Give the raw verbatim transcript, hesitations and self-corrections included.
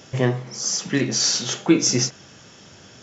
can split squeeze this